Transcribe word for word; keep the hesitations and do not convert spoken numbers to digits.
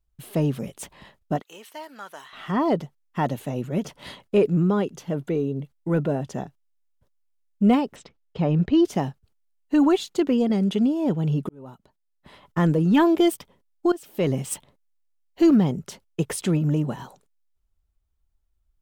favourites. But if their mother had had a favourite, it might have been Roberta. Next came Peter, who wished to be an engineer when he grew up. And the youngest was Phyllis, who meant extremely well.